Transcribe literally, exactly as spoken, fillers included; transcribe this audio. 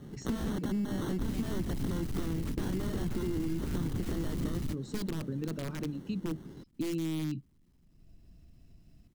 nosotros, aprender a trabajar en equipo y